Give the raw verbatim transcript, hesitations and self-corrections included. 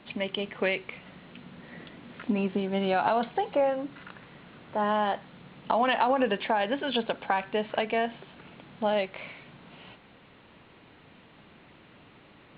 to make a quick sneezy video. I was thinking that I wanted I wanted to try. This is just a practice, I guess. Like